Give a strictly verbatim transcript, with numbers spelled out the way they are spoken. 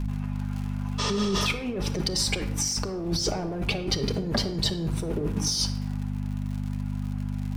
Three of the district's schools are located in Tinton Falls.